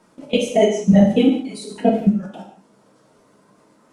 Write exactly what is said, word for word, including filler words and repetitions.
esta designación en su propio mapa.